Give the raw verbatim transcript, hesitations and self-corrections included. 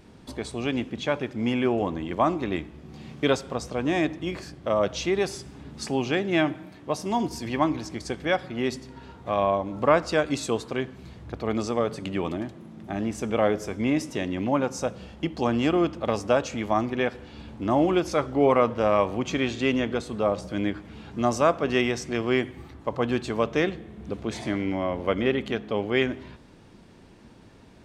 Служение печатает миллионы Евангелий и распространяет их через служение. В основном в евангельских церквях есть братья и сестры, которые называются Гедеонами. Они собираются вместе, они молятся и планируют раздачу Евангелия на улицах города, в учреждениях государственных. На Западе, если вы попадете в отель, допустим, в Америке, то вы